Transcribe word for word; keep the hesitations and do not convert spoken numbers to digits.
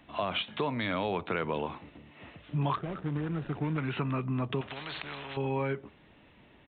A što mi je ovo trebalo? Ma kako, ni jedna sekunda nisam na, na to pomislio. Ovaj...